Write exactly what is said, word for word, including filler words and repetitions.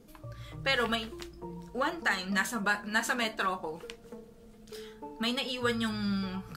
Pero may one time, nasa, nasa metro ko, may naiwan yung